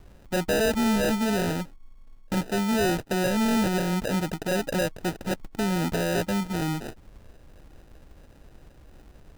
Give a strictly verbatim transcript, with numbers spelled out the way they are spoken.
The burden regular, and for years the lonely land under the great earth was kept clean, bare and home.